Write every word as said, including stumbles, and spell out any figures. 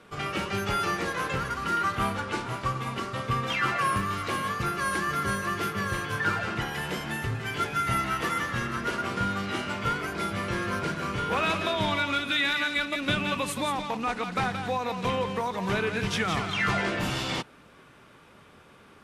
Swamp, I'm like a backwater bulldog, I'm ready to jump.